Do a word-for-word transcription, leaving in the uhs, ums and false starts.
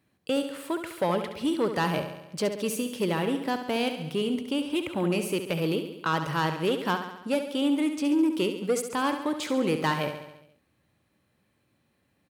एक foot fault भी होता है जब किसी खिलाड़ी का पैर गेंद के हिट होने से पहले आधार रेखा या केंद्र चिह्न के विस्तार को छू लेता है।